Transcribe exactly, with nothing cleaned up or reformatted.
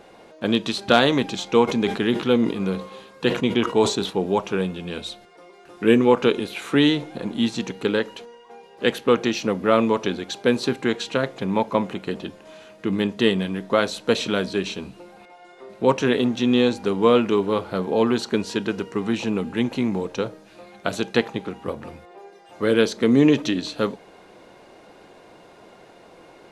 And it is time it is taught in the curriculum in the technical courses for water engineers. Rainwater is free and easy to collect. Exploitation of groundwater is expensive to extract and more complicated to maintain and requires specialization. Water engineers the world over have always considered the provision of drinking water as a technical problem, whereas communities have